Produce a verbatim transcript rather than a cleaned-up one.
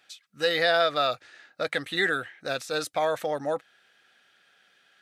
They have a, a computer that's as powerful or more